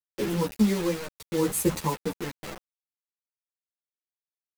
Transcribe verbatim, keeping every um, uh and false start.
and working your way up towards the top of your head.